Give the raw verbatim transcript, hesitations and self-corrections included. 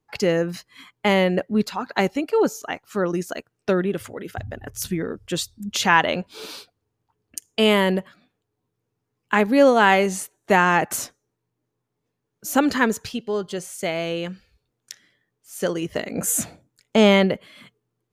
active. And we talked, I think it was like for at least like thirty to forty-five minutes. We were just chatting. And I realized that sometimes people just say silly things. And